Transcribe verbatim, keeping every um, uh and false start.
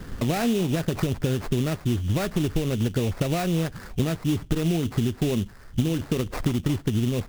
Я хотел сказать, что у нас есть два телефона для голосования. У нас есть прямой телефон ноль сорок четыре триста девяносто